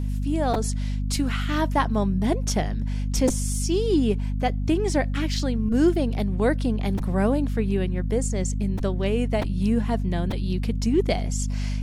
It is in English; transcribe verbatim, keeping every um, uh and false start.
feels to have that momentum, to see that things are actually moving and working and growing for you in your business in the way that you have known that you could do this.